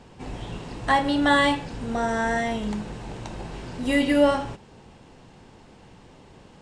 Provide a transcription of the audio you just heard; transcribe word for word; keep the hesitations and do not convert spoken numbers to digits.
I mean my mind. You, your